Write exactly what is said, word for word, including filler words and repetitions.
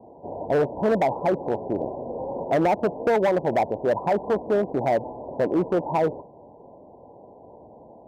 and it was attended by high school students. And that's what's so wonderful about this. We had high school students, we had from East Ridge High